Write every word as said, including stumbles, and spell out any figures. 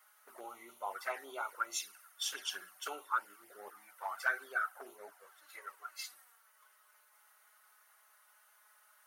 中国与保加利亚关系是指中华民国与保加利亚共和国之间的关系。